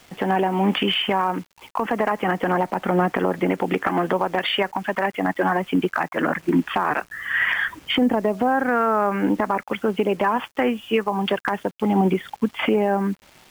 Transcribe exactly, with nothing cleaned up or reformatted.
Naționale a Muncii și a Confederației Naționale a Patronatelor din Republica Moldova, dar și a Confederației Naționale a Sindicatelor din țară. Și, într-adevăr, pe parcursul zilei de astăzi vom încerca să punem în discuție